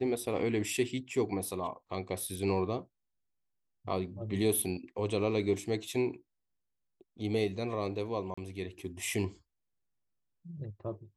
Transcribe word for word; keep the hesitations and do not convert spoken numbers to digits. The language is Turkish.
Mesela öyle bir şey hiç yok mesela kanka sizin orada. Ya Hadi. biliyorsun hocalarla görüşmek için e-mailden randevu almamız gerekiyor. Düşün. E, tabii.